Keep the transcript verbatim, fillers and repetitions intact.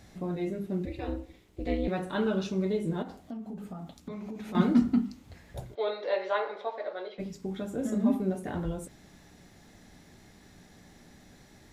vorlesen von Büchern, die der jeweils andere schon gelesen hat. Und gut fand. Und gut fand. Und äh, wir sagen im Vorfeld aber nicht, welches Buch das ist, mhm. und hoffen, dass der andere es